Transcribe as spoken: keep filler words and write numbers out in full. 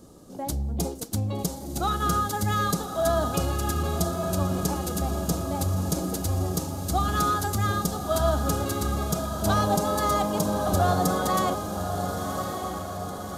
Gone all around the world. Gone all around the world. Father don't like it, brother don't like it.